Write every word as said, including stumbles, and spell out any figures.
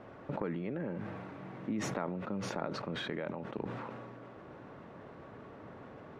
a colina e estavam cansados quando chegaram ao topo.